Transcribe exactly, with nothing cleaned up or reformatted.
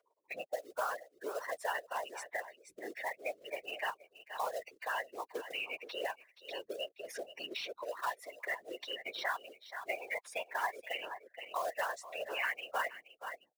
परिवार दो हजार बाईस तक घर नहीं रहेगा। और अधिकारियों को प्रेरित किया कि वे इस उद्देश्य को हासिल करने की दिशा में मेहनत से कार्य करें और रास्ते में आने वाली